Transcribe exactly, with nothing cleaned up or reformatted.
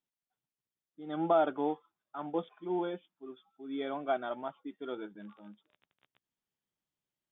Sin embargo, ambos clubes pudieron ganar más títulos desde entonces.